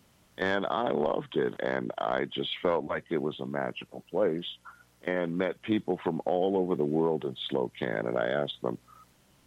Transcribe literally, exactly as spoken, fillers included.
And I loved it, and I just felt like it was a magical place, and met people from all over the world in SLOCAN. And I asked them,